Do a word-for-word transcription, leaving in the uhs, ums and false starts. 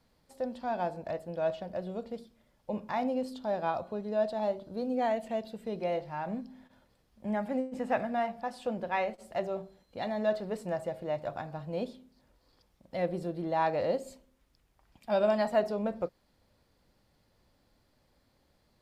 trotzdem teurer sind als in Deutschland, also wirklich um einiges teurer, obwohl die Leute halt weniger als halb so viel Geld haben. Und dann finde ich das halt manchmal fast schon dreist, also die anderen Leute wissen das ja vielleicht auch einfach nicht, äh, wieso die Lage ist. Aber wenn man das halt so mitbekommt,